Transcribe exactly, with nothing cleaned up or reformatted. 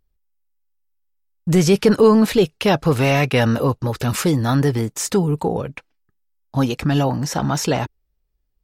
Det gick en ung flicka på vägen upp mot en skinande vit storgård. Hon gick med långsamma släp.